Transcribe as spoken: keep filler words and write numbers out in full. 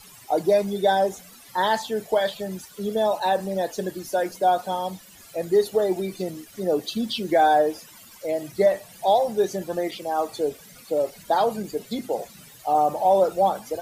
Again, you guys, ask your questions, email admin at timothy sykes dot com, and this way we can, you know, teach you guys and get all of this information out to, to thousands of people um, all at once. And